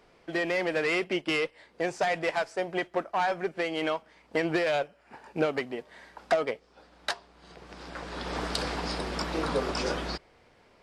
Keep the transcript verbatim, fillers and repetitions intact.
They name it as A P K. Inside they have simply put everything, you know, in there. No big deal. Okay.